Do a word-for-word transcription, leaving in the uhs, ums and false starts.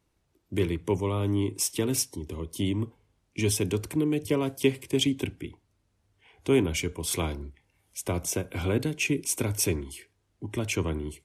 Byli povoláni ztělesnit ho tím, že se dotkneme těla těch, kteří trpí. To je naše poslání, stát se hledači ztracených, utlačovaných,